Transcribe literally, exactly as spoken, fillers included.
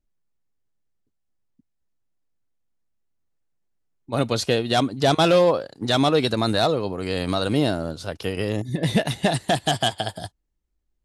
Bueno, pues que llam- llámalo, llámalo y que te mande algo, porque madre mía, o sea, que...